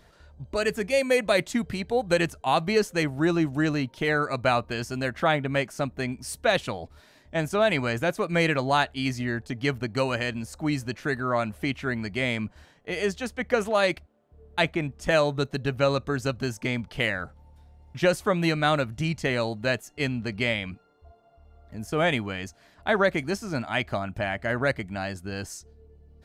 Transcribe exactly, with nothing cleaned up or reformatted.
But it's a game made by two people that it's obvious they really, really care about this, and they're trying to make something special. And so anyways, that's what made it a lot easier to give the go-ahead and squeeze the trigger on featuring the game, is just because, like, I can tell that the developers of this game care, just from the amount of detail that's in the game. And so anyways, I recognize this is an icon pack. I recognize this.